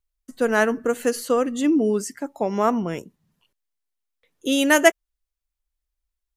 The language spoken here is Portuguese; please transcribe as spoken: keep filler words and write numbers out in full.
se tornar um professor de música como a mãe. E na década